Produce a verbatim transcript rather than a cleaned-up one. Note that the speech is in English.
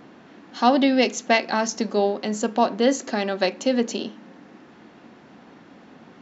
How do you expect us to go and support this kind of activity